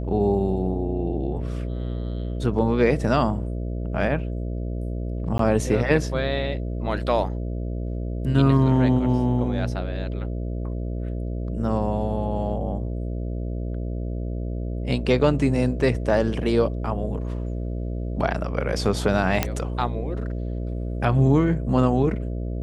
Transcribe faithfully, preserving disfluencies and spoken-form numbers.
Uf. Mm, Supongo que este, ¿no? A ver. Vamos a ver si Creo que es. fue Molto. Guinness World Records. ¿Cómo ibas a No. verlo? No. ¿En qué continente está el río Amur? Bueno, pero eso suena a Río esto. Amur. Amur, Monamur.